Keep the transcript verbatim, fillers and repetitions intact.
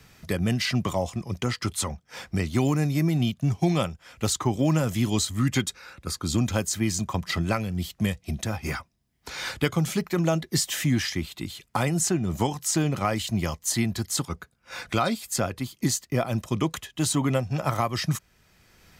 Der Menschen brauchen Unterstützung. Millionen Jemeniten hungern. Das Coronavirus wütet. Das Gesundheitswesen kommt schon lange nicht mehr hinterher. Der Konflikt im Land ist vielschichtig. Einzelne Wurzeln reichen Jahrzehnte zurück. Gleichzeitig ist er ein Produkt des sogenannten arabischen